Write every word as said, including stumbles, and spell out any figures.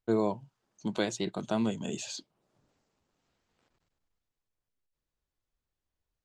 Luego me puedes seguir contando y me dices.